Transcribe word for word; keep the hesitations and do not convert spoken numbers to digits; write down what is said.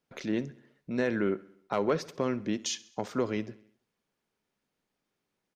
McLean naît le à West Palm Beach, en Floride.